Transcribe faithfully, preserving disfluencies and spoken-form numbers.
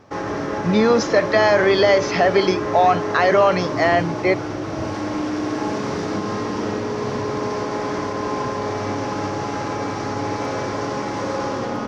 New satire relies heavily on irony and that